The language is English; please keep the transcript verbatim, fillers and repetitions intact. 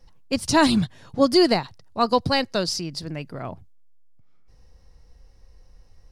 It's time. We'll do that. I'll go plant those seeds when they grow.